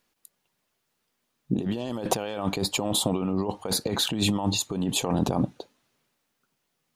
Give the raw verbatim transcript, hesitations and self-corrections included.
Les biens immatériels en question sont de nos jours presque exclusivement disponibles sur l'Internet.